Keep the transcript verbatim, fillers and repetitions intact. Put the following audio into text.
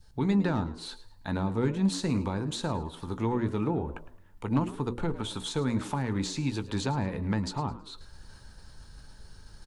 Women dance, and our virgins sing by themselves for the glory of the Lord, but not for the purpose of sowing fiery seeds of desire in men's hearts.